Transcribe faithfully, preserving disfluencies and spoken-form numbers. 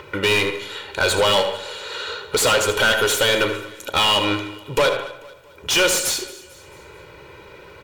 being as well, besides the Packers fandom. Um, but just